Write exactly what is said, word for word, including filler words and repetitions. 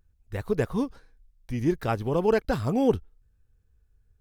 দেখো দেখো, তীরের কাছ বরাবর একটা হাঙর!